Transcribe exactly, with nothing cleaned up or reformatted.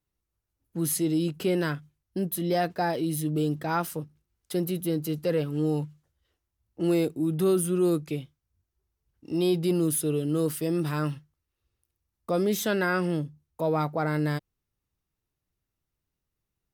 kwusiri ike na ntuliaka izugbe nke afọ twenty twenty-three nwee udo zuru oke n'ịdị n'usoro n'ofe mba ahụ. Kọmishọna ahụ kọwakwara na